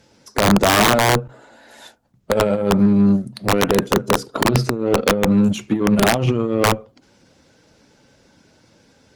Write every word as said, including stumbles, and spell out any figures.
Skandal ähm, oder der, das größte ähm, Spionage